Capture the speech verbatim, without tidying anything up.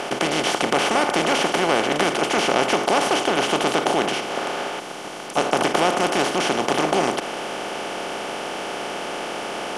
эпический башмак, ты идешь и плеваешь. И говорит, а слушай, а что, классно, что ли, что ты так ходишь? Адекватный ответ, слушай, ну по-другому